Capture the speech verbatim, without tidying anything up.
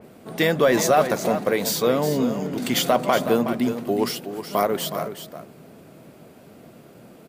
tendo a exata compreensão do que está pagando de imposto para o Estado.